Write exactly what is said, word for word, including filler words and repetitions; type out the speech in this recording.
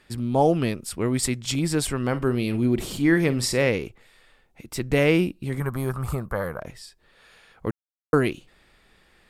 moments where we say, Jesus, remember me, and we would hear him say, hey, today you're going to be with me in paradise. Or worry,